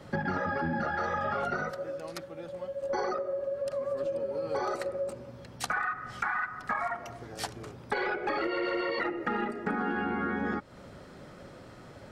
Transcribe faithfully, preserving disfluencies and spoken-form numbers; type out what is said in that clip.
Is it only for this one? The first one was. I forgot how to do it.